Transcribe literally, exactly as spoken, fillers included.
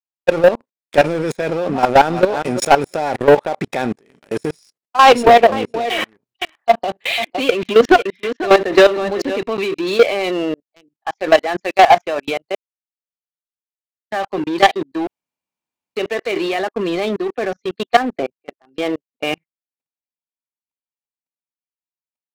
cerdo, carne de cerdo nadando en salsa roja picante. Ese es. Ay, bueno, ay, bueno. Sí, incluso, incluso bueno, yo mucho tiempo viví en, en Azerbaiyán, cerca hacia Oriente. La comida hindú. Siempre pedía la comida hindú, pero sí picante, que también es.